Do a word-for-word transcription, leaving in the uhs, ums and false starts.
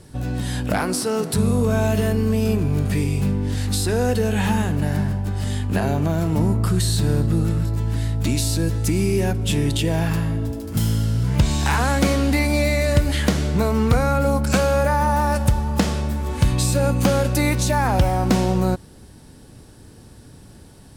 Ransel tua dan mimpi sederhana, namamu ku sebut di setiap jejak. Angin dingin memeluk erat, seperti caramu